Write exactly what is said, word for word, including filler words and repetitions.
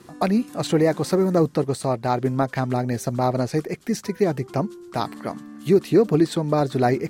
अनि अस्ट्रेलियाको सबैभन्दा उत्तरको सहर डार्बिनमा काम लाग्ने सम्भावना सहित एकतीस डिग्री अधिकतम तापक्रम। यो थियो भोलि सोमबार जुलाई